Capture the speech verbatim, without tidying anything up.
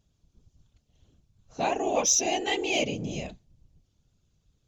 хорошее намерение